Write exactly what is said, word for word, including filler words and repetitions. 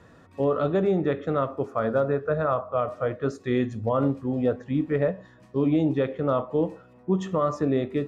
और अगर ये इंजेक्शन आपको फ़ायदा देता है, आपका आर्थराइटिस स्टेज वन, टू या थ्री पे है, तो ये इंजेक्शन आपको कुछ माह से लेके